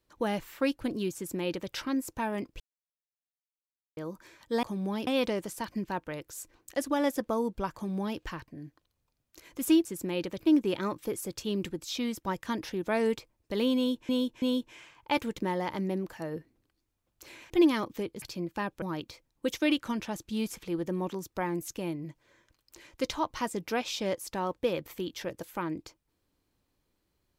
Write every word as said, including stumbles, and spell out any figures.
where frequent use is made of a transparent peel black on white layered over satin fabrics, as well as a bold black on white pattern. The seams is made of a the outfits are teamed with shoes by Country Road, Bellini, Edward Meller and Mimco. The opening outfit is in fabric white, which really contrasts beautifully with the model's brown skin. The top has a dress shirt style bib feature at the front.